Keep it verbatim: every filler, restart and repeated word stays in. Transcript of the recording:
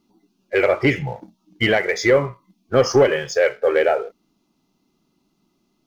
El racismo y la agresión no suelen ser tolerados.